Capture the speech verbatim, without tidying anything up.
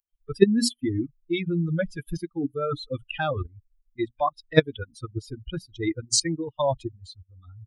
But in this view, even the metaphysical verse of Cowley is but evidence of the simplicity and single-heartedness of the man.